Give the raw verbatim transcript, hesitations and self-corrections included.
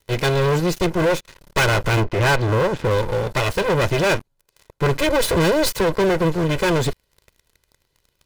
acercan a los discípulos para tantearlos o, o para hacerlos vacilar. ¿Por qué vuestro maestro come con publicanos?